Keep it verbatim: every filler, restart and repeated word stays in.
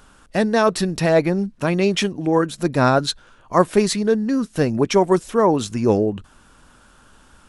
And now, Tintaggon, thine ancient lords the gods are facing a new thing which overthrows the old.